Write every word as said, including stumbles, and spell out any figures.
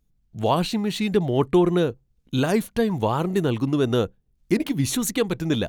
Washing മെഷീന്റെ മോട്ടോറിന് lifetime warranty നൽകുന്നുവെന്ന് എനിക്ക് വിശ്വസിക്കാൻ പറ്റുന്നില്ല!